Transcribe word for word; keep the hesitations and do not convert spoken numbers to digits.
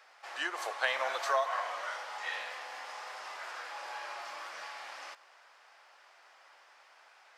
Beautiful paint on the truck.